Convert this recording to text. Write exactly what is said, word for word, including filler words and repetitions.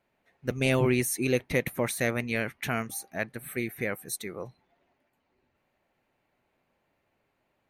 The mayor is elected for seven-year terms at the Free Fair Festival.